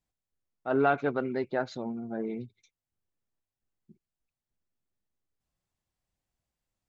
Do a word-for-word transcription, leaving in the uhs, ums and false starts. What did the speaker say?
अल्लाह के बंदे क्या सोऊंगे भाई।